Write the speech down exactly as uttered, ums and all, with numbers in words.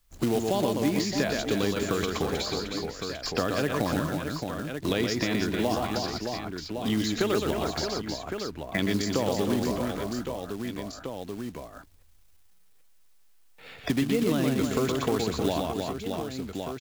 We will follow these steps to lay the first course. Start at a corner, lay standard blocks, use filler blocks, and install the rebar. To begin laying the first course of blocks,